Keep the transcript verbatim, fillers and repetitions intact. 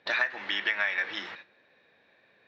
จะให้ผมบีบยังไงนะพี่